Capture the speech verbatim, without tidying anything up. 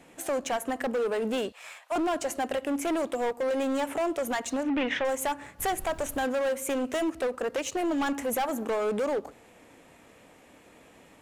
учасники бойових дій. Водночас, наприкінці лютого, коли лінія фронту значно збільшилася, цей статус надали всім тим, хто у критичний момент взяв зброю до рук.